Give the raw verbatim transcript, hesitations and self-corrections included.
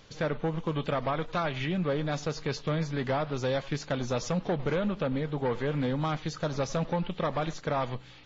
Ministério Público do Trabalho está agindo aí nessas questões ligadas aí à fiscalização, cobrando também do governo aí uma fiscalização contra o trabalho escravo.